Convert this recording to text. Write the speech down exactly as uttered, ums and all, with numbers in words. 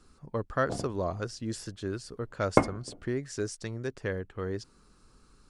or parts of laws, usages, or customs pre-existing in the territories